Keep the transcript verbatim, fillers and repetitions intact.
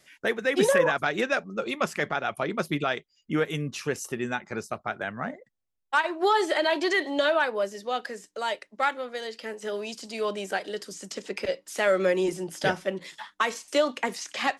They would they would you say that about you. That you must go back that far. You must be like you were interested in that kind of stuff back then, right? I was, and I didn't know I was as well, because like Bradwell Village, Kents Hill, we used to do all these like little certificate ceremonies and stuff, yeah. and I still I've kept